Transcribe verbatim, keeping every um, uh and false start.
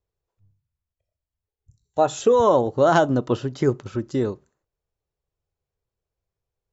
Пошел, ладно, пошутил, пошутил.